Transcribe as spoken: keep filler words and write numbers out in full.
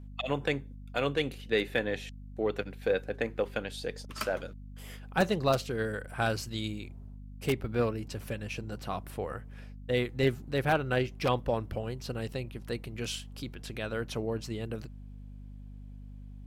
I don't think I don't think they finish fourth and fifth. I think they'll finish sixth and seventh. I think Leicester has the capability to finish in the top four. They they've they've had a nice jump on points, and I think if they can just keep it together towards the end of the